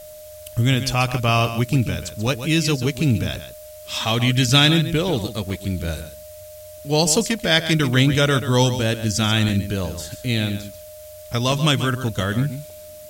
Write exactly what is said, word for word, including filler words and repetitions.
We're going to talk about wicking beds. What is a wicking bed? How do you design and build a wicking bed? We'll also get back into rain gutter grow bed design and build. And I love my vertical garden.